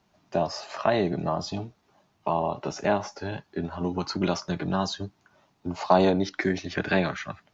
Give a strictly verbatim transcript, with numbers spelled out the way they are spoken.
Das Freie Gymnasium war das erste in Hannover zugelassene Gymnasium in freier, nichtkirchlicher Trägerschaft.